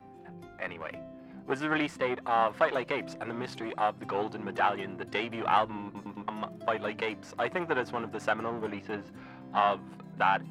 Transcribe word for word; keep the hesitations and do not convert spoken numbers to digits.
Anyway, was the release date of Fight Like Apes and the Mystery of the Golden Medallion, the debut album Fight Like Apes. I think that it's one of the seminal releases of that